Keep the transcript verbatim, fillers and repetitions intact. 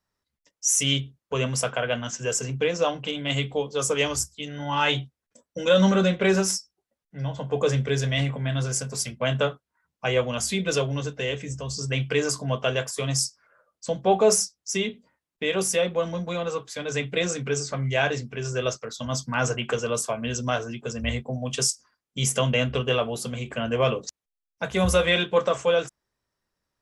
se podemos sacar ganâncias dessas empresas, aunque em México já sabemos que não há um grande número de empresas, não são poucas empresas em México, menos de cento e cinquenta, há algumas fibras, alguns E T Fs, então de empresas como tal de ações são poucas, sim, pero sí hay muy buenas opciones de empresas, empresas familiares, empresas de las personas más ricas, de las familias más ricas de México, muchas están dentro de la Bolsa Mexicana de Valores. Aquí vamos a ver el portafolio